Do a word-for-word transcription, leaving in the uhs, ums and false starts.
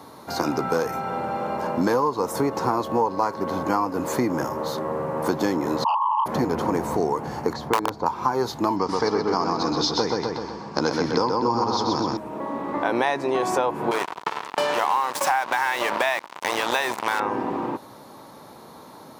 in the Bay. Males are three times more likely to drown than females. Virginians, fifteen to twenty-four, experience the highest number of fatal drownings in the state. And if you don't know how to swim... Imagine yourself with your arms tied behind your back and your legs bound.